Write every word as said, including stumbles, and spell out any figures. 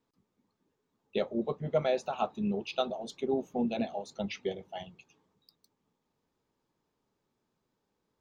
Der Oberbürgermeister hat den Notstand ausgerufen und eine Ausgangssperre verhängt.